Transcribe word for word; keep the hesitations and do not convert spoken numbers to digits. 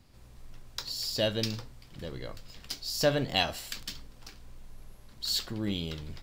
seven, there we go, seven F, screen,